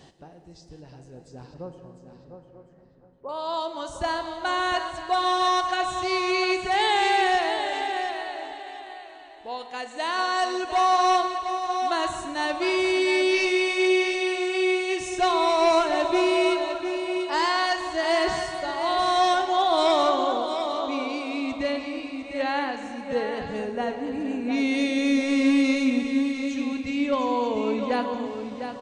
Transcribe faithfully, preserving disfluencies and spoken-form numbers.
بعدش دل حضرت زهرا شد با مسمت با قصیده با غزل با مثنوی صاحبی از استان و بیدلی از دهلوی جودی و یقو